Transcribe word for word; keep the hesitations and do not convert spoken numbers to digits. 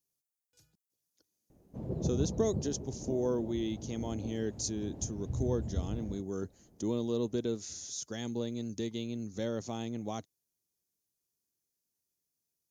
So this broke just before we came on here to, to record, John, and we were doing a little bit of scrambling and digging and verifying and watching.